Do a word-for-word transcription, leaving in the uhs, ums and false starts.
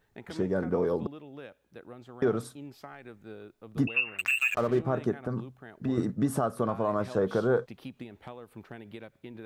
Şey geldi o yolda. Gidiyoruz. Arabayı park ettim. Bir, bir saat sonra falan aşağı yukarı